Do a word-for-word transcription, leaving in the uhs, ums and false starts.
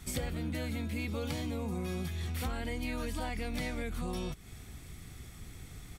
Seven billion people in the world, finding you is like a miracle.